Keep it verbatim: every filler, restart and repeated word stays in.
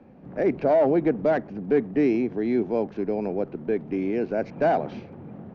Hey, Tall, when we get back to the Big D, for you folks who don't know what the Big D is, that's Dallas.